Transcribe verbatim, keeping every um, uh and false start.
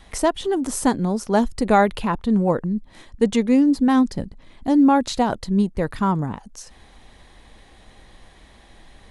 exception of the sentinels left to guard Captain Wharton, the dragoons mounted and marched out to meet their comrades.